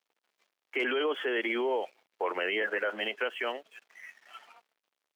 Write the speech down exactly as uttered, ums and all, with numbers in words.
que luego se derivó por medidas de la administración